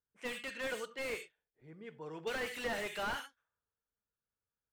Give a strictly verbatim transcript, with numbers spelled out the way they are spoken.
Centigrade होते. हे मी बरोबर ऐकले आहे का?